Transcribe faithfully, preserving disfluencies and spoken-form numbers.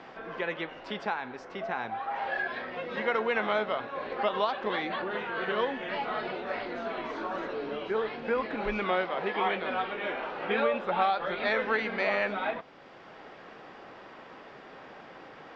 You gotta give tea time. It's tea time. You gotta win him over. But luckily, Bill, Bill, Bill can win them over. He can win them. He wins the hearts of every man.